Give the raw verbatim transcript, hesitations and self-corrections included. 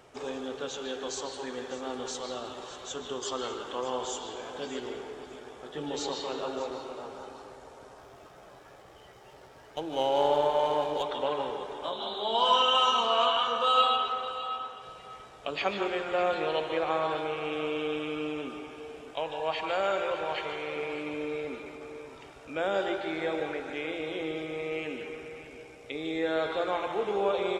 فإن تسوية الصف من تمام الصلاة. سدوا الخلل، تراصوا، اعتدلوا، أتموا الصف الأول. الله أكبر، الله أكبر. الحمد لله رب العالمين، الرحمن الرحيم، مالك يوم الدين، إياك نعبد وإياك